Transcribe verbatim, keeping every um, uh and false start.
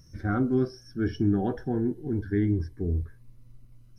Fernbus zwischen Nordhorn und Regensburg.